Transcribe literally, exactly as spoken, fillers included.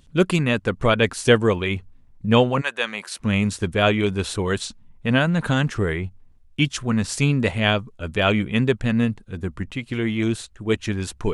Looking at the products severally, no one of them explains the value of the source, and on the contrary, each one is seen to have a value independent of the particular use to which it is put.